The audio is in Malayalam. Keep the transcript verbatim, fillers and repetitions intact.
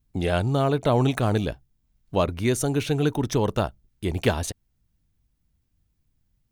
ഞാൻ നാളെ ടൗണിൽ കാണില്ല. വർഗീയ സംഘർഷങ്ങളെക്കുറിച്ചോർത്താ എനിക്ക് ആശങ്ക.